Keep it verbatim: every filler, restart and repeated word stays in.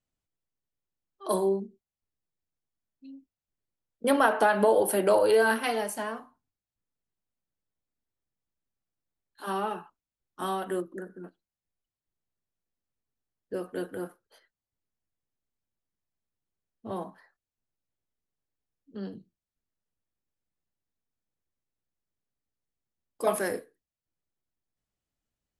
Ừ, nhưng mà toàn bộ phải đội ờ, hay là sao? Ờ, ờ, được, được, được, được, được, được. Ồ, ừ. Còn phải